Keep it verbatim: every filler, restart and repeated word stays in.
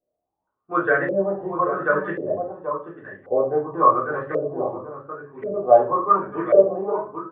ମୁଁ ଜାଣିନି ଏବେ ଠିକ ବାଟରେ ଯାଉଛି କି ନାହିଁ ଯାଉଛି କି ନାହିଁ ଫୋନରେ ଗୋଟେ ଅଲଗା ରାସ୍ତା ଅଲଗା ରାସ୍ତା ଦେଖୁଛି ଡ୍ରାଇଭର କଣ ଭୁଲ